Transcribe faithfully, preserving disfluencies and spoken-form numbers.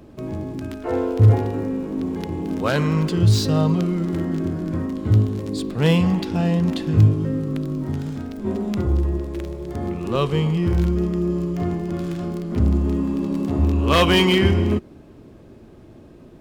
Winter, summer, springtime too, loving you, loving you.